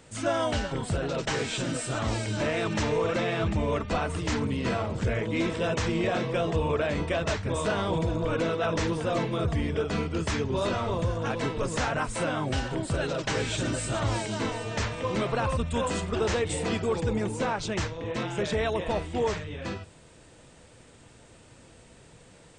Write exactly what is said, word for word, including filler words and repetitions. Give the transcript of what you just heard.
Com celebration sound. É amor, é amor, paz e união. Reggae irradia calor em cada canção, para dar luz a uma vida de desilusão. Há que passar a ação com celebration sound. Um abraço a todos os verdadeiros seguidores da mensagem, seja ela qual for.